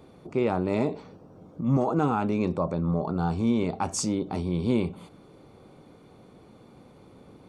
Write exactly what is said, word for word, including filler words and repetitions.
ke ale mo na nga dingin to pen mo na hi achi a hi hi